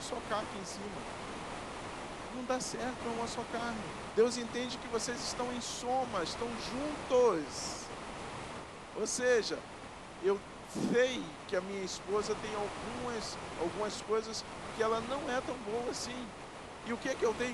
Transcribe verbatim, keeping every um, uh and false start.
socar aqui em cima. Não dá certo, é uma só carne. Deus entende que vocês estão em soma, estão juntos. Ou seja, eu sei que a minha esposa tem algumas, algumas coisas que ela não é tão boa assim. E o que é que eu tenho